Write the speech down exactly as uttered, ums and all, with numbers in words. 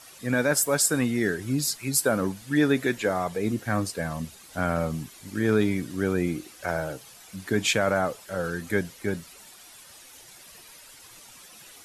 You know, that's less than a year. He's he's done a really good job, eighty pounds down. Um, really, really uh, good shout out or good good